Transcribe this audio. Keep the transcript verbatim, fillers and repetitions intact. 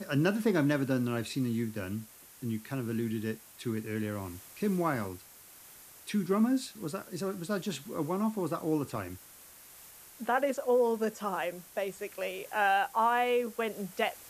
Another thing I've never done that I've seen that you've done, and you kind of alluded it to it earlier on. Kim Wilde, two drummers? Was that, is that was that just a one-off, or was that all the time? That is all the time, basically. Uh, I went in depth